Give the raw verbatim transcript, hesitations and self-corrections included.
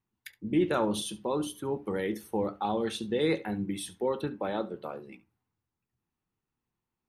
Beta was supposed to operate four hours a day and be supported by advertising.